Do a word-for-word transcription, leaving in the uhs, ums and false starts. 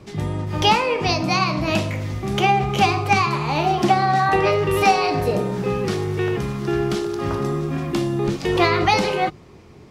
Quero vender, quero cantar, ainda não me sede.